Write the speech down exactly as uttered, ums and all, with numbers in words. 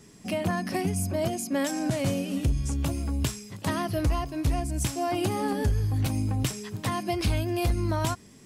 Get our Christmas memories. I've been wrapping presents for you. I've been hanging more